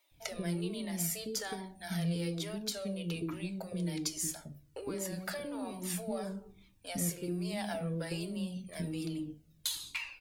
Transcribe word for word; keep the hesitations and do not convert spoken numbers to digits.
themanini na sita na hali ya joto ni degree kumi na tisa. Uwezekano wa mvua ni asilimia arobaini na mbili.